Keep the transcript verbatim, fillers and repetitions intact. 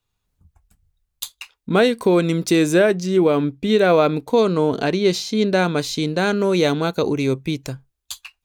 Michael ni mchezaji wa mpira wa mkono aliyeshinda mashindano ya mwaka uliopita.